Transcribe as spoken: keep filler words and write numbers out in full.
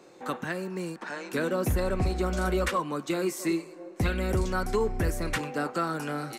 Que pay me. Quiero ser millonario como Jay-Z, tener una duplex en Punta Cana